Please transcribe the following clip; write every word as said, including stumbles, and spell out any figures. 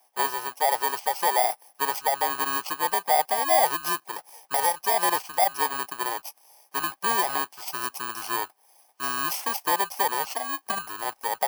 Hoje a gente fala velocidade, sei lá, velocidade da Hungria de cinquenta e quatro, ela é ridícula. Mas ela tem uma velocidade de jogo muito grande. Ele empunha muito esse ritmo de jogo. E isso fez toda a diferença em tudo, né? Para